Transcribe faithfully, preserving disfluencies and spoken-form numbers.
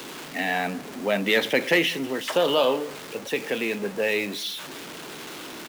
And when the expectations were so low, particularly in the days